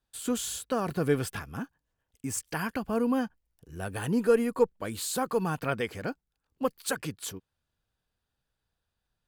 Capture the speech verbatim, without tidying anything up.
सुस्त अर्थव्यवस्थामा स्टार्टअपहरूमा लगानी गरिएको पैसाको मात्रा देखेर म चकित छु।